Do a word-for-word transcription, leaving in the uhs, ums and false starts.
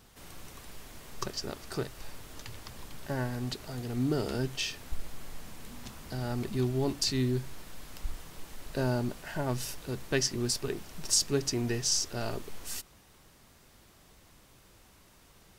Collecting that clip. And I'm going to merge. Um, you'll want to um, have uh, basically we're split, splitting this uh,